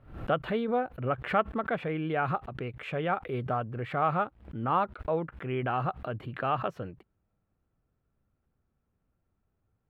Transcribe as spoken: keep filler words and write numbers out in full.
तथैव रक्षात्मकशैल्याः अपेक्षया एतादृशाः नाक् औट् क्रीडाः अधिकाः सन्ति।